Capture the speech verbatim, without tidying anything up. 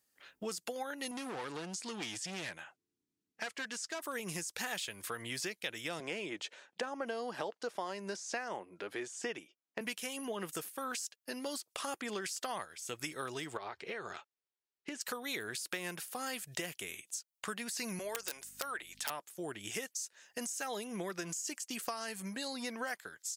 was born in New Orleans, Louisiana. After discovering his passion for music at a young age, Domino helped define the sound of his city and became one of the first and most popular stars of the early rock era. His career spanned five decades, producing more than thirty top forty hits and selling more than sixty-five million records,